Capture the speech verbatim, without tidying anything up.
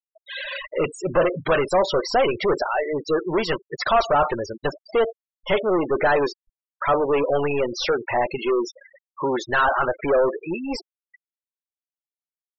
It's but it, but it's also exciting too. It's it's a reason. It's cause for optimism. The fifth, technically, the guy who's probably only in certain packages, who's not on the field, he's